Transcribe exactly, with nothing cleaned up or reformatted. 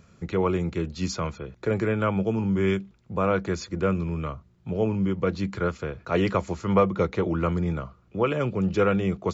nin kɛwale in kɛ ji sanfɛ kɛrɛnkɛrɛnnenya mɔgɔ minnu bɛ baara kɛ sigida ninnu na mɔgɔ minnu bɛ baji kɛrɛfɛ k'a ye k'a fɔ fɛnba bɛ ka kɛ u lamini na waleya in kɔni diyara ne ye